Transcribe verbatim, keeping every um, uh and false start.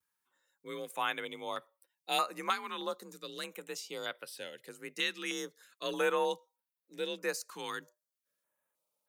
we won't find him anymore. Uh, you might want to look into the link of this here episode, because we did leave a little, little Discord